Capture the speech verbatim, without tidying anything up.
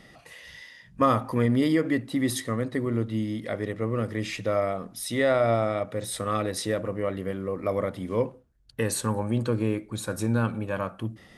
Ma come miei obiettivi è sicuramente quello di avere proprio una crescita sia personale sia proprio a livello lavorativo e sono convinto che questa azienda mi darà tutto.